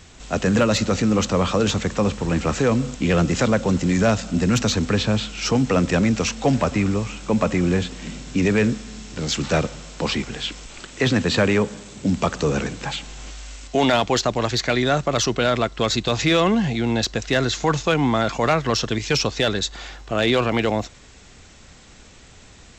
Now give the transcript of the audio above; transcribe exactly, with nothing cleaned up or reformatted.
Atender a la situación de los trabajadores afectados por la inflación y garantizar la continuidad de nuestras empresas son planteamientos compatibles, compatibles y deben resultar posibles. Es necesario un pacto de rentas. Una apuesta por la fiscalidad para superar la actual situación y un especial esfuerzo en mejorar los servicios sociales. Para ello, Ramiro González.